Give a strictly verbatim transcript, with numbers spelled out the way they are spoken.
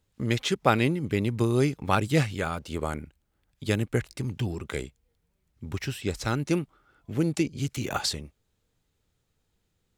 مےٚ چھ پنٕنۍ بینِہ بٲیۍ واریاہ یاد یوان ینہٕ پیٹھٕ تم دور گٔیۍ۔ بہٕ چھس یژھان تم وُنہ تہ ییٚتی آسٕنۍ۔